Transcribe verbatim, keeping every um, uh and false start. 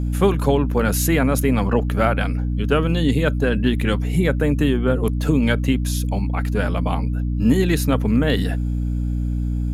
Full koll på det senaste inom rockvärlden. Utöver nyheter dyker det upp heta intervjuer och tunga tips om aktuella band. Ni lyssnar på mig,